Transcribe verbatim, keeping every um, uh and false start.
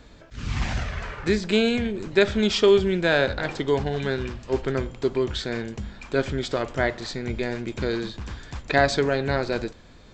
This game definitely shows me that I have to go home and open up the books and definitely start practicing again, because Casa right now is at the